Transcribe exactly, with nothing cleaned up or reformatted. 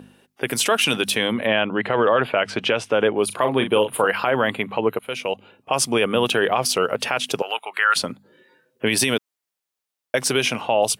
The construction of the tomb and recovered artifacts suggest that it was probably built for a high-ranking public official, possibly a military officer, attached to the local garrison. The museum exhibition hall